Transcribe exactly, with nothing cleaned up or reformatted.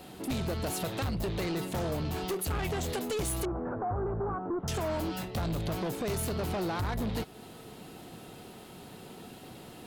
Wieder das verdammte Telefon, die Zahl der Statistik, alle warten schon. Dann noch der Professor, der Verlag und die